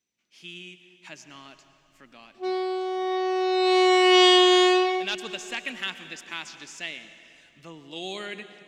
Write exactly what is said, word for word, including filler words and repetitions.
He has not forgotten. And that's what the second half of this passage is saying. The Lord